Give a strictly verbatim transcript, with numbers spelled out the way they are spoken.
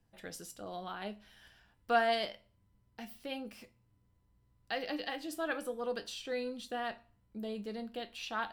actress is still alive. But I think I, I, I just thought it was a little bit strange that they didn't get shot